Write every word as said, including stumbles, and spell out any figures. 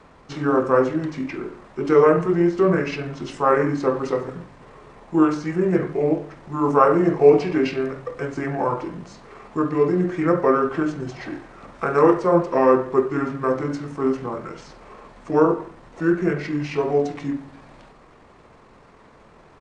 to your advisory teacher. The deadline for these donations is Friday, December second. We're receiving an old, we're reviving an old tradition in Saint Martin's. We're building a peanut butter Christmas tree. I know it sounds odd, but there's methods for this madness. Four food pantries struggle to keep